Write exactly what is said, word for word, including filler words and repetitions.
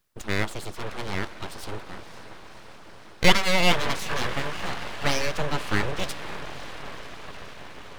好，谢谢金科阳，我是金科。二零二二年的新年恭贺位于中国房地产